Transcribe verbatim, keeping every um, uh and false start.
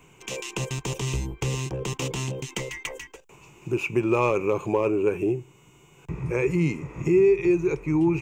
Bismillah ar-Rahman ar-Rahim. Uh, E. A is accused